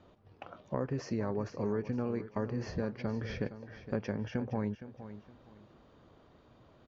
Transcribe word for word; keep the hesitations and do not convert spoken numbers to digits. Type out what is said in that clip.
Artesia was originally Artesia Junction, a junction point.